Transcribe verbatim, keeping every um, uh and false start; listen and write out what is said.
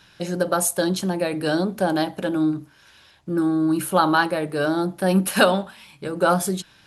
Ajuda bastante na garganta, né? Pra não, não inflamar a garganta. Então, eu gosto de